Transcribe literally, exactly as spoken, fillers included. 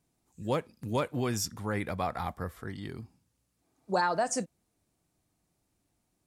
What what was great about opera for you? Wow, that's a